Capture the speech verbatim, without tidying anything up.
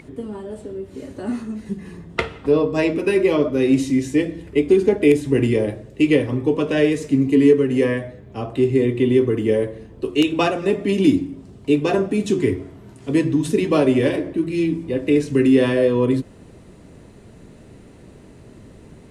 तुम्हारा शुरू किया था। तो भाई पता है क्या होता है इस चीज से, एक तो इसका टेस्ट बढ़िया है, ठीक है, हमको पता है ये स्किन के लिए बढ़िया है, आपके हेयर के लिए बढ़िया है। तो एक बार हमने पी ली, एक बार हम पी चुके, अब ये दूसरी बारी है क्योंकि यार टेस्ट बढ़िया है और इस